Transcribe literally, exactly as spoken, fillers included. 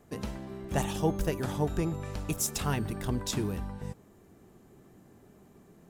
That hope that you're hoping, it's time to come to it.